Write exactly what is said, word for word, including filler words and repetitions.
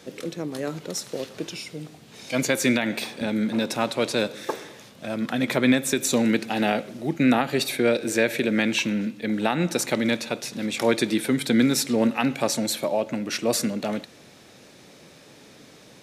Und Herr Mayer hat das Wort. Bitte schön. Ganz herzlichen Dank. In der Tat heute eine Kabinettssitzung mit einer guten Nachricht für sehr viele Menschen im Land. Das Kabinett hat nämlich heute die fünfte Mindestlohnanpassungsverordnung beschlossen und damit